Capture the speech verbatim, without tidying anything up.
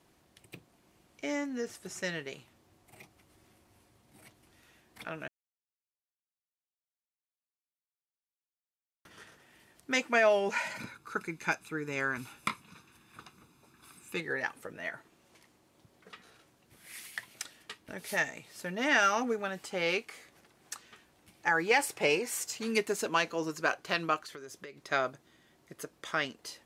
in this vicinity. I don't know. Make my old crooked cut through there and figure it out from there. Okay, so now we want to take our Yes Paste. You can get this at Michael's. It's about ten bucks for this big tub. It's a pint.